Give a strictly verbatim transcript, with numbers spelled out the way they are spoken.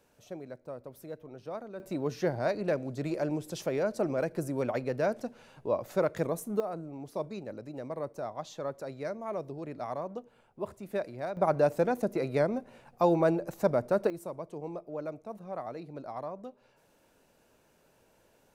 شملت توصيات النجار التي وجهها إلى مديري المستشفيات المراكز والعيادات وفرق الرصد المصابين الذين مرت عشرة أيام على ظهور الأعراض واختفائها بعد ثلاثة أيام، أو من ثبتت إصابتهم ولم تظهر عليهم الأعراض